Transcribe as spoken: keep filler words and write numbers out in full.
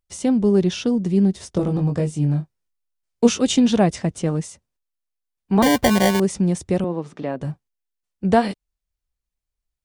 всем было решил двинуть в сторону магазина. Уж очень жрать хотелось. Мама понравилась мне с первого взгляда. Да,